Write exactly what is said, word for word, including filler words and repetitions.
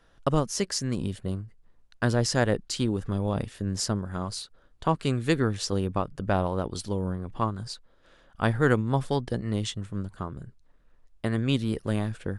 About six in the evening, as I sat at tea with my wife in the summer house, talking vigorously about the battle that was lowering upon us, I heard a muffled detonation from the common, and immediately after,